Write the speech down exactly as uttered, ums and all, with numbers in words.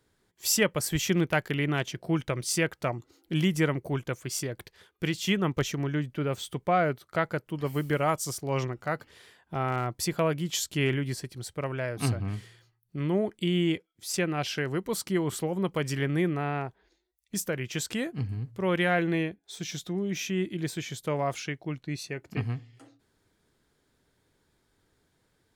Все посвящены так или иначе культам, сектам, лидерам культов и сект, причинам, почему люди туда вступают, как оттуда выбираться сложно, как а, психологически люди с этим справляются. Угу. Ну и все наши выпуски условно поделены на исторические, угу. про реальные существующие или существовавшие культы и секты. Угу.